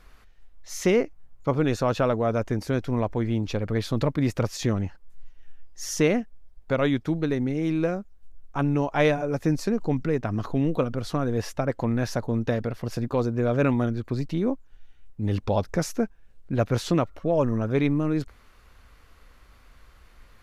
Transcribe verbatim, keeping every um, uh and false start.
Se proprio nei social, guarda, attenzione, tu non la puoi vincere perché ci sono troppe distrazioni. Se però YouTube e le mail hanno hai l'attenzione completa, ma comunque la persona deve stare connessa con te per forza di cose, deve avere in mano il dispositivo. Nel podcast la persona può non avere in mano il dispositivo,